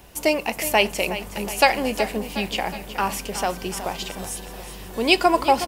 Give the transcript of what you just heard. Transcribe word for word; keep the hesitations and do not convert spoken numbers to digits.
Interesting, exciting, and certainly different future, ask yourself these questions. When you come across